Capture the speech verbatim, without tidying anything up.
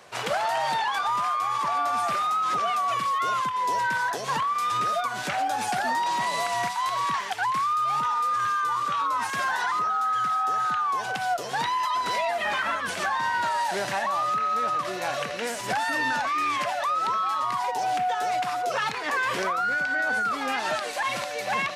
没有还好，那个很厉害，那个是哪？哎，紧张哎，打不打你？没有没有没有很厉害。